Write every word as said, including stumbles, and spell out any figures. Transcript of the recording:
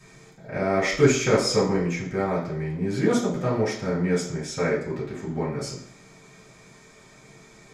Что сейчас с обоими чемпионатами, неизвестно, потому что местный сайт вот этой футбольной